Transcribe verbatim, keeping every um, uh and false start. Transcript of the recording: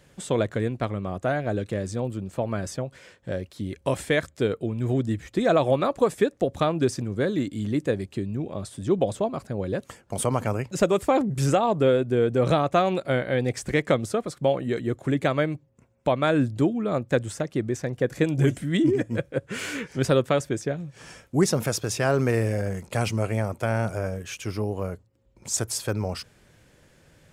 sur la colline parlementaire à l'occasion d'une formation euh, qui est offerte aux nouveaux députés. Alors, on en profite pour prendre de ses nouvelles et il est avec nous en studio. Bonsoir, Martin Ouellette. Bonsoir, Marc-André. Ça doit te faire bizarre de, de, de rentendre un, un extrait comme ça parce que, bon, il a, il a coulé quand même pas mal d'eau là, entre Tadoussac et Baie-Sainte-Catherine depuis. Mais ça doit te faire spécial. Oui, ça me fait spécial, mais euh, quand je me réentends, euh, je suis toujours euh, satisfait de mon choix.